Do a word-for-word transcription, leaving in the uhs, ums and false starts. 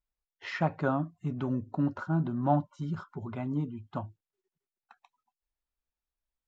Chacun est donc contraint de mentir pour gagner du temps.